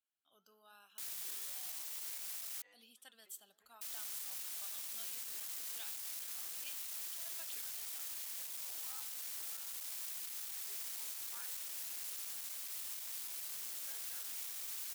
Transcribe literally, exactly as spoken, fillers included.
Och då hade vi, eller hittade vi ett ställe på kartan som var någon, någon italiensk restaurang. Det kan väl vara kul att testa.